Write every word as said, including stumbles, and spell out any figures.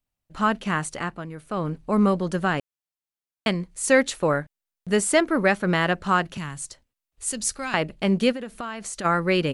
podcast app on your phone or mobile device. Then, search for the Semper Reformata podcast. Subscribe and give it a five-star rating.